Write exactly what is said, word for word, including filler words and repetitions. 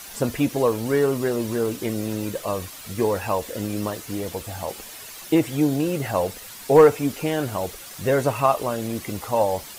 some people are really, really, really in need of your help, and you might be able to help. If you need help, or if you can help, there's a hotline you can call